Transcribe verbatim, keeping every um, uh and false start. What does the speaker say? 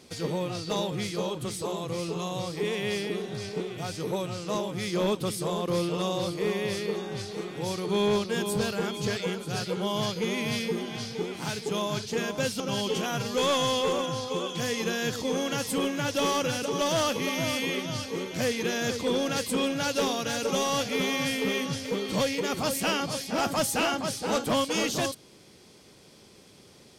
وجه الله یتصار الله وجه الله یتصار الله قربونت برم که اینقدر ماهی هر جا که بزنو کر رو غیر خونتون نداره راهی غیر خونتون نداره راهی توی نفسم نفسم با تو میشه